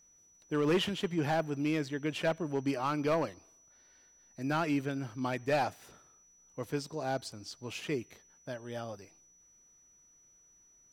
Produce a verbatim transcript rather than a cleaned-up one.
The relationship you have with me as your good shepherd will be ongoing, and not even my death or physical absence will shake that reality.